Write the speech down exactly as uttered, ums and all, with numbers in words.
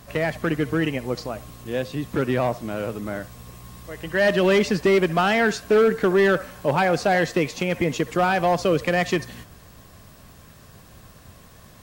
Cash, pretty good breeding, it looks like. Yeah, she's pretty awesome, that other mare. Well, congratulations, David Myers, third career Ohio Sire Stakes Championship drive. Also his connections